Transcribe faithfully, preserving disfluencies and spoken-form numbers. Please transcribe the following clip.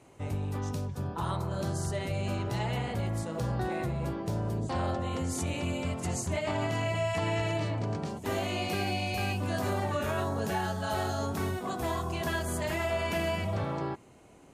I'm the same and it's okay, 'cause love is here to stay. Think of the world without love.